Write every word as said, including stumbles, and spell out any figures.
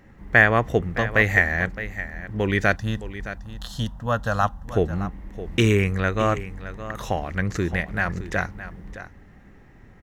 แปลว่าผมต้องไปหาบริษัทที่คิดว่าจะรับผมเองแล้วก็ขอหนังสือแนะนำจาก